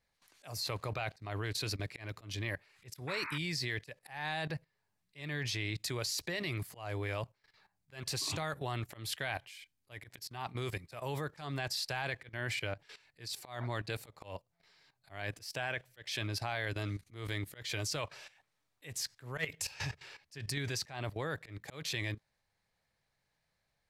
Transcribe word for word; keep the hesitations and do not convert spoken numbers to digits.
I'll so go back to my roots as a mechanical engineer. It's way easier to add energy to a spinning flywheel than to start one from scratch. Like if it's not moving, to overcome that static inertia is far more difficult. All right. The static friction is higher than moving friction. And so it's great to do this kind of work and coaching. And